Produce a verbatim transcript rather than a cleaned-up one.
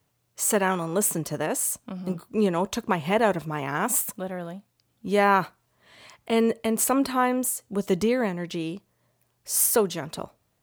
sit down and listen to this, mm-hmm. and, you know, took my head out of my ass. Literally. Yeah. And and sometimes with the deer energy, so gentle.